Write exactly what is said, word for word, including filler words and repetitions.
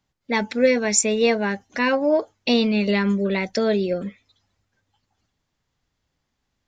La prueba se lleva a cabo en el ambulatorio.